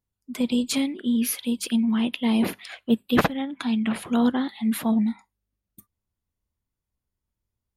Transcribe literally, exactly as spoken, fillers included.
The region is rich in wildlife with different kinds of flora and fauna.